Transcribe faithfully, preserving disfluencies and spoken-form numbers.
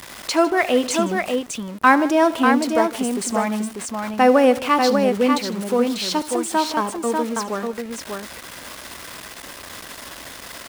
October eighteenth. Armadale came Armadale to breakfast, came this, to morning, breakfast this morning by way of catching way of Midwinter catching before he shuts himself up over his work. Over his work.